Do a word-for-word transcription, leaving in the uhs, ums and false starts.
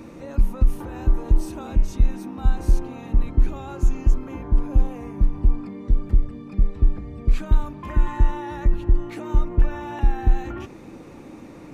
If a feather touches my skin, it causes me pain. Come back, come back.